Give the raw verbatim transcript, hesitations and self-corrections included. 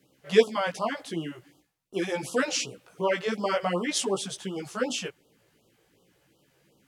give my time to in friendship, who I give my, my resources to in friendship.